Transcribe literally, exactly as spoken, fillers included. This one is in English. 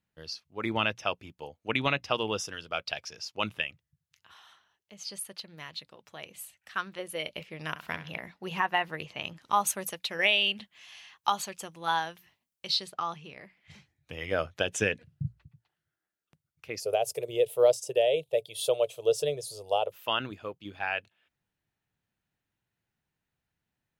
What do you want to tell people? What do you want to tell the listeners about Texas? One thing. It's just such a magical place. Come visit if you're not from here. We have everything. All sorts of terrain, all sorts of love. It's just all here. There you go. That's it. Okay, so that's going to be it for us today. Thank you so much for listening. This was a lot of fun. We hope you had